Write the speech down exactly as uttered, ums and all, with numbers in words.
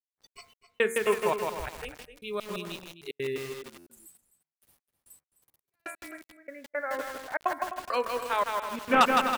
So far, I think maybe what we need is. I don't know how. No.